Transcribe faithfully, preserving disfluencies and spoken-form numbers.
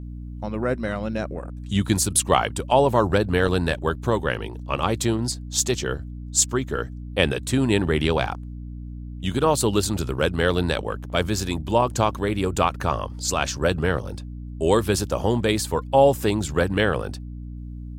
on the Red Maryland Network. You can subscribe to all of our Red Maryland Network programming on iTunes, Stitcher, Spreaker, and the TuneIn Radio app. You can also listen to the Red Maryland Network by visiting blogtalkradio.com slash Red Maryland or visit the home base for all things Red Maryland,